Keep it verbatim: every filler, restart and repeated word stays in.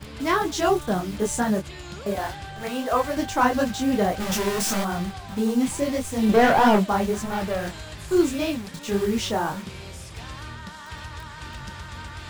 Now Jotham, the son of Uzziah, reigned over the tribe of Judah in Jerusalem, being a citizen thereof by his mother, whose name was Jerusha.